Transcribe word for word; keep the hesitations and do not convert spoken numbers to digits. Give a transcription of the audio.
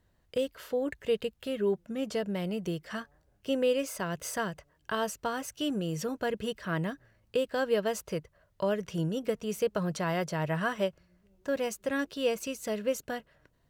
एक food critic के रूप में जब मैंने देखा कि मेरे साथ साथ आसपास की मेजों पर भी खाना एक अव्यवस्थित और धीमी गति से पहुंचाया जा रहा है तो रेस्तरां की ऐसी सर्विस पर